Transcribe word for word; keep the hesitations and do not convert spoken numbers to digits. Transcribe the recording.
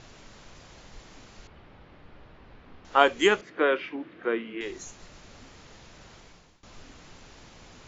А детская шутка есть.